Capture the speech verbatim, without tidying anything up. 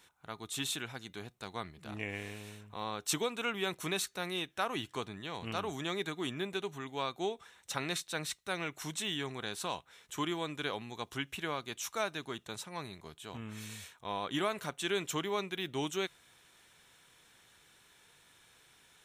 라고 지시를 하기도 했다고 합니다. 네. 어, 직원들을 위한 구내식당이 따로 있거든요. 음. 따로 운영이 되고 있는데도 불구하고 장례식장 식당을 굳이 이용을 해서 조리원들의 업무가 불필요하게 추가되고 있던 상황인 거죠. 음. 어, 이러한 갑질은 조리원들이 노조에